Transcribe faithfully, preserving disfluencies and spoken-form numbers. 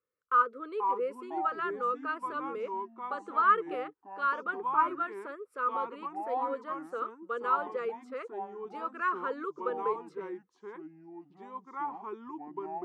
आधुनिक रेसिंग वाला नौका सब में पतवार के कार्बन फाइबर सन सामग्रीक संयोजन सँ बनाओल जाइत छै जे ओकरा हल्लुक बनबैत छै।